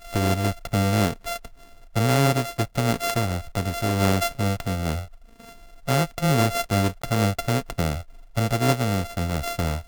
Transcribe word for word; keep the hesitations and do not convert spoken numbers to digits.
After this, they would come and take me and deliver me from myself.